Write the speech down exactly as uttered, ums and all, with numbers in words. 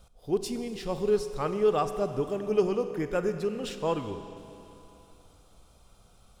হো চি মিন শহরের স্থানীয় রাস্তার দোকানগুলো হল ক্রেতাদের জন্য স্বর্গ।